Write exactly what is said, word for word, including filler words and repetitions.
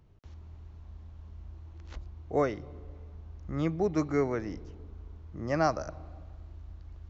ой не буду говорить не надо